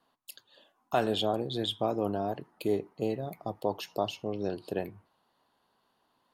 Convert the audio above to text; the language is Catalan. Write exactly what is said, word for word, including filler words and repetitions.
Aleshores es va adonar que era a pocs passos del tren.